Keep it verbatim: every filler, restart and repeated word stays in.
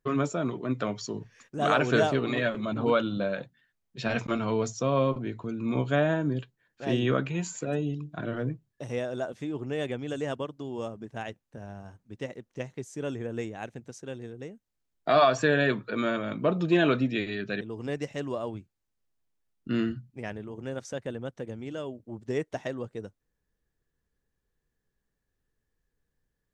تقول مثلا وانت مبسوط. لا لا عارف ولا في و... اغنيه من و... هو ال... مش عارف من هو السابق المغامر في ايوه. وجه السيل، عارف دي؟ هي لا، في اغنيه جميله ليها برضو، آه، بتاعت آه، بتح... بتحكي السيره الهلاليه. عارف انت السيره الهلاليه؟ اه سير برضه دينا الوديدي تقريبا. الاغنيه دي حلوه قوي. امم. يعني الاغنيه نفسها كلماتها جميله و... وبدايتها حلوه كده.